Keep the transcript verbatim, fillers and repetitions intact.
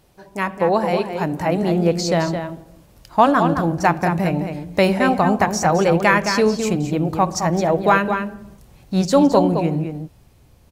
押寶喺群體免疫上，可能同習近平被香港特首李家超傳染確診有關，而中共原